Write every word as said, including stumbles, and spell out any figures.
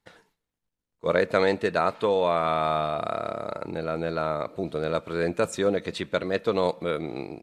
correttamente dato a, nella, nella, appunto, nella presentazione, che ci permettono ehm,